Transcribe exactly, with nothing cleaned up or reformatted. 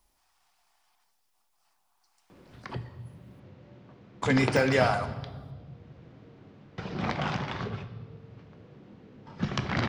In italiano.